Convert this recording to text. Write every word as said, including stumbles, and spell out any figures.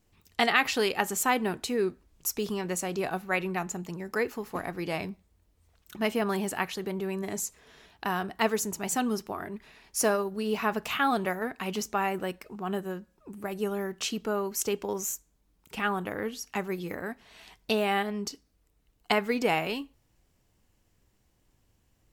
And actually, as a side note too, speaking of this idea of writing down something you're grateful for every day, my family has actually been doing this um, ever since my son was born. So we have a calendar. I just buy like one of the regular cheapo Staples calendars every year. And every day